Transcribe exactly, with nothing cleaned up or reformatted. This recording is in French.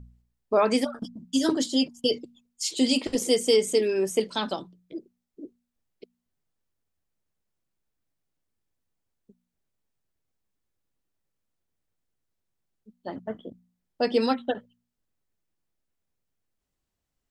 Bon, alors disons, disons que je te dis que c'est, je te dis que c'est c'est- c'est le, c'est le printemps. Ok, ok, moi je